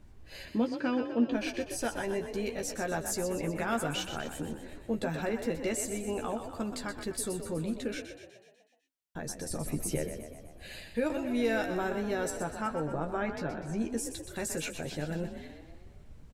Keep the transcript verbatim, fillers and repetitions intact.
Moskau unterstütze eine Deeskalation im Gazastreifen, unterhalte deswegen auch Kontakte zum politischen, heißt es offiziell. Hören wir Maria Sacharowa weiter. Sie ist Pressesprecherin